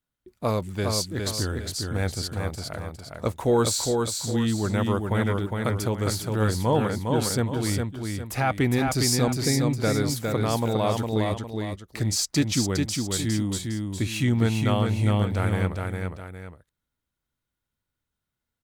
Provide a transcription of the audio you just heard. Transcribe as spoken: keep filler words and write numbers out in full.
of this, of this experience, experience, Mantis, Mantis contact. contact. Of course, of course, we were never we acquainted, were never acquainted until this until very this moment. moment. You're simply, simply tapping into tapping something, something that is that phenomenologically, phenomenologically constituent, constituent to, to the human, non-human dynamic. dynamic.